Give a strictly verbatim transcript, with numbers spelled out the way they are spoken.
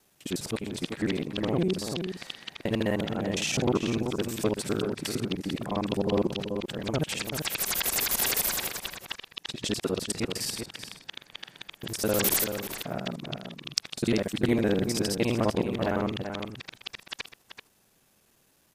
just looking to create noise, and then I shorten the filter to the envelope very much. Just those ticks. And so, so, um, um, so yeah, if you're doing the, the same level down, down,